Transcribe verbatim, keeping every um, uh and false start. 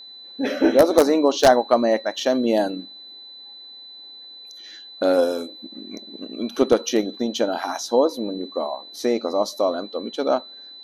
De azok az ingosságok, amelyeknek semmilyen ö, kötöttségük nincsen a házhoz, mondjuk a szék, az asztal, nem tudom micsoda,